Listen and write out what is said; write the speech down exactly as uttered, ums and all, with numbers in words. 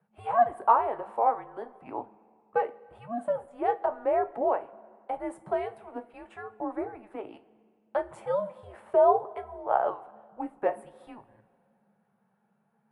He had his eye on a farm in Linfield, but he was as yet a mere boy, and his plans for the future were very vague, until he fell in love with Bessie Houghton.